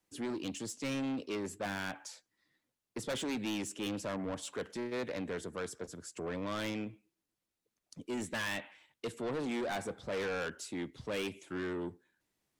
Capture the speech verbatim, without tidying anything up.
really interesting is that, especially these games are more scripted and there's a very specific storyline, is that it forces you as a player to play through